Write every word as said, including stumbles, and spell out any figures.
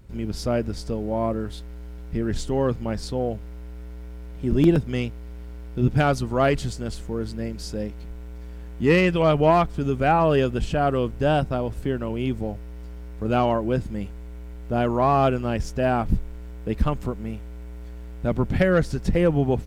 me beside the still waters. He restoreth my soul. He leadeth me through the paths of righteousness for his name's sake. Yea, though I walk through the valley of the shadow of death, I will fear no evil, for thou art with me. Thy rod and thy staff, they comfort me. Thou preparest a table before